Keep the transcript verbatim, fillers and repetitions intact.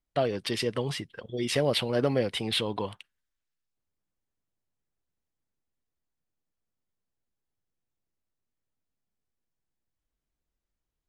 到有这些东西的。我以前我从来都没有听说过。